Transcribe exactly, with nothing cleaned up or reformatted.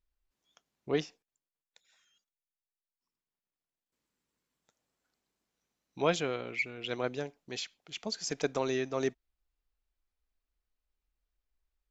Oui, moi je, je- j'aimerais bien, mais je, je pense que c'est peut-être dans les, dans les